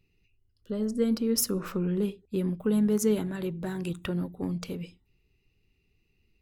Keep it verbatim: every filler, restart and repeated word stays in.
Pulezidenti Yusuf Lule ye mukulembeze eyamala ebbanga ettono ku ntebe.